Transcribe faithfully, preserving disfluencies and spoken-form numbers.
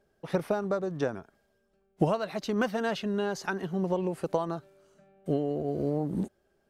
خرفان باب الجامع. وهذا الحكي ما ثناش الناس عن انهم يظلوا فطانه و